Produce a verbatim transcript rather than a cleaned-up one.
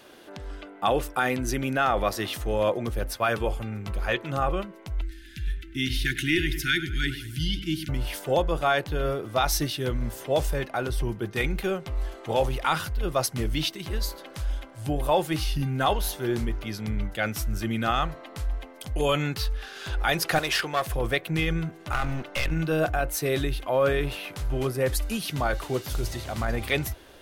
auf ein Seminar, was ich vor ungefähr zwei Wochen gehalten habe. Ich erkläre, ich zeige euch, wie ich mich vorbereite, was ich im Vorfeld alles so bedenke, worauf ich achte, was mir wichtig ist, worauf ich hinaus will mit diesem ganzen Seminar. Und eins kann ich schon mal vorwegnehmen, am Ende erzähle ich euch, wo selbst ich mal kurzfristig an meine Grenzen